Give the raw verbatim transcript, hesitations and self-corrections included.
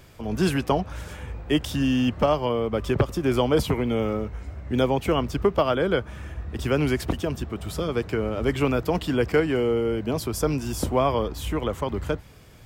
pendant dix-huit ans et qui, part, euh, bah, qui est parti désormais sur une, une aventure un petit peu parallèle et qui va nous expliquer un petit peu tout ça avec, euh, avec Jonathan qui l'accueille euh, eh bien, ce samedi soir sur la foire de Crète.